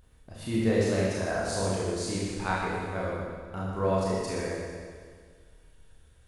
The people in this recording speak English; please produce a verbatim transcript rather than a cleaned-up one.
A few days later, a soldier received the packet from home and brought it to him.